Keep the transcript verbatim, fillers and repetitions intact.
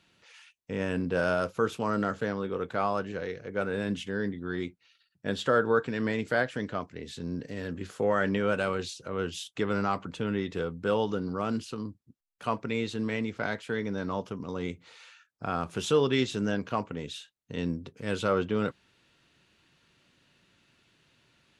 And uh, first one in our family to go to college, I, I got an engineering degree and started working in manufacturing companies. And, and before I knew it, I was, I was given an opportunity to build and run some companies in manufacturing, and then ultimately uh, facilities and then companies. And as I was doing it